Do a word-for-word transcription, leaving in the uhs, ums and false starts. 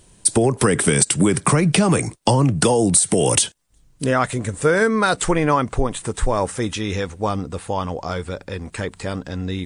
Sport Breakfast with Craig Cumming on Gold Sport. Now I can confirm uh, twenty-nine points to twelve. Fiji have won the final over in Cape Town in the